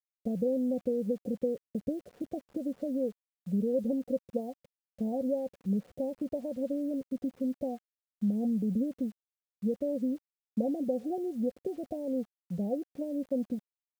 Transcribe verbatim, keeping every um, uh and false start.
तदोन्नतेः कृते उपेक्षितस्य विषये विरोधं कृत्वा कार्यात् निष्कासितः भवेयम् इति चिन्ता मां बिभेति। यतो हि मम बहूनि व्यक्तिगतानि दायित्वानि सन्ति।